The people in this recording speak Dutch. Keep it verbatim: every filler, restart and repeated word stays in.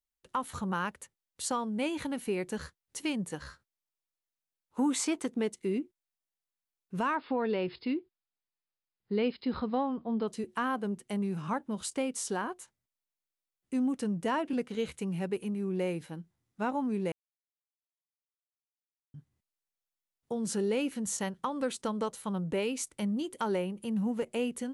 Afgemaakt, Psalm negenenveertig, twintig. Hoe zit het met u? Waarvoor leeft u? Leeft u gewoon omdat u ademt en uw hart nog steeds slaat? U moet een duidelijke richting hebben in uw leven, waarom u leeft. Onze levens zijn anders dan dat van een beest en niet alleen in hoe we eten,